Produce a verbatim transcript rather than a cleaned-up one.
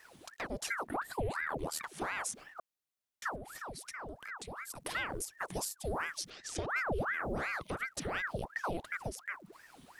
Cats of his stories, so every time he played with his